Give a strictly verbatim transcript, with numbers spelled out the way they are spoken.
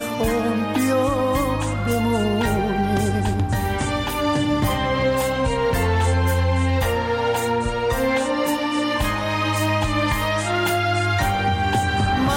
خون بیا بمونی